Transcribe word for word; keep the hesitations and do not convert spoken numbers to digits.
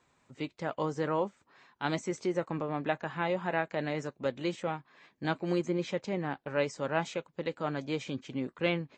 Viktor Ozerov amesisitiza kwamba mamlaka hayo haraka yanaweza kubadilishwa na kumuidhinisha tena rais wa Russia kupeleka wanajeshi nchini Ukraine